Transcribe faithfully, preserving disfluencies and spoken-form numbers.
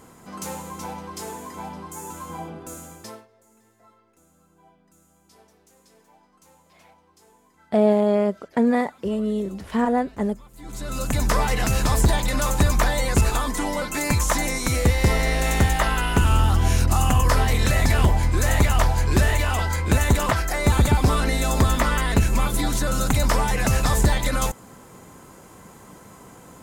آه انا يعني فعلا انا Future looking brighter. I'm stacking up them bands. I'm doing big shit, yeah. All right, Lego, Lego, Lego, Lego. Hey, I got money on my mind. My future looking brighter. I'm stacking up.